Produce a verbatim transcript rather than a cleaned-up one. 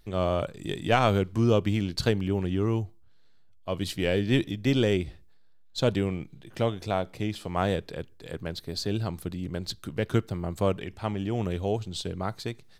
Og jeg har hørt bud op i hele tre millioner euro. Og hvis vi er i det, i det lag, så er det jo en klokkeklar case for mig, at, at, at man skal sælge ham, fordi man, hvad købte man for et, et par millioner i Horsens uh, max, ikke?